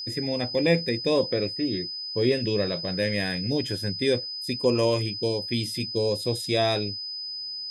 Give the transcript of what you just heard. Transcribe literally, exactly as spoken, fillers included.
hicimos una colecta y todo, pero sí, fue bien dura la pandemia en muchos sentidos, psicológico, físico, social.